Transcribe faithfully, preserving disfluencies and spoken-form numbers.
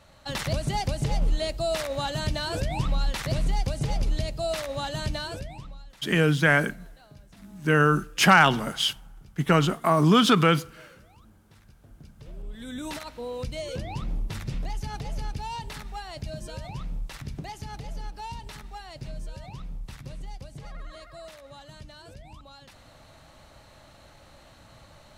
Is that they're childless because Elizabeth